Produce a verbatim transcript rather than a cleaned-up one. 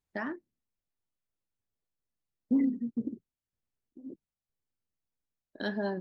tá? Aham.